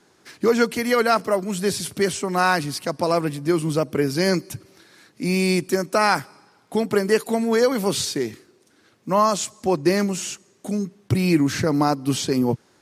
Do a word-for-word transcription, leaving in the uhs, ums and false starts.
E hoje eu queria olhar para alguns desses personagens que a palavra de Deus nos apresenta e tentar compreender como eu e você, nós podemos cumprir o chamado do Senhor.